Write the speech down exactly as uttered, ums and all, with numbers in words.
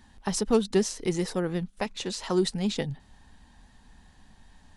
I suppose this is a sort of infectious hallucination.